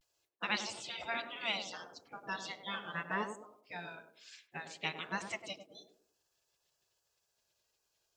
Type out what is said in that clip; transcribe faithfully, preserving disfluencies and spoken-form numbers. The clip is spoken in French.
Ah bah, j'y suis venue et j'ai un diplôme d'ingénieur à la base, donc heu heu, je gagne un assez technique.